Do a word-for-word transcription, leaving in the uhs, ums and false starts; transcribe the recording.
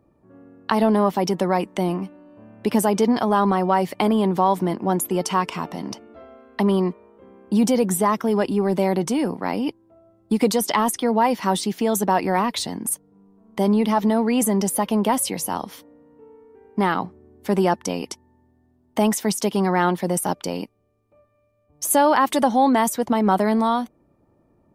I don't know if I did the right thing, because I didn't allow my wife any involvement once the attack happened. I mean, you did exactly what you were there to do, right? You could just ask your wife how she feels about your actions. Then you'd have no reason to second-guess yourself. Now, for the update. Thanks for sticking around for this update. So, after the whole mess with my mother-in-law,